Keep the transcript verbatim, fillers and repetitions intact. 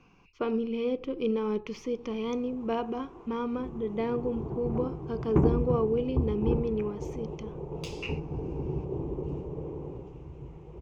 Familia yetu ina watu sita, yaani baba, mama, dadangu mkubwa, kaka zangu wawili na mimi ni wa sita.